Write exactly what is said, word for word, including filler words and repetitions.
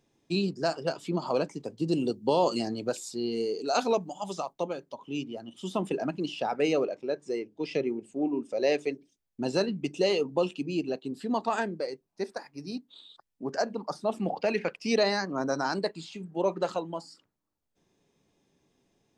اكيد، لا لا، في محاولات لتجديد الاطباق يعني، بس آه، الاغلب محافظ على الطابع التقليدي يعني، خصوصا في الاماكن الشعبيه، والاكلات زي الكشري والفول والفلافل ما زالت بتلاقي اقبال كبير. لكن في مطاعم بقت تفتح جديد وتقدم اصناف مختلفه كتيره يعني. ما ده انا عندك الشيف بوراك دخل مصر.